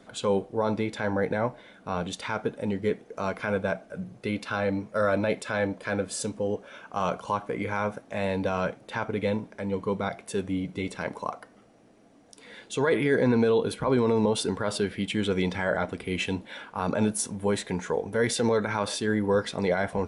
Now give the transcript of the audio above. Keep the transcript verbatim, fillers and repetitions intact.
So we're on daytime right now. Uh, just tap it and you get uh, kind of that daytime or a nighttime kind of simple uh, clock that you have, and uh, tap it again and you'll go back to the daytime clock. So right here in the middle is probably one of the most impressive features of the entire application, um, and it's voice control. Very similar to how Siri works on the iPhone